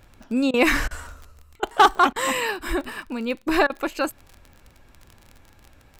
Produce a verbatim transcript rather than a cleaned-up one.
Ні. Мені пощастило.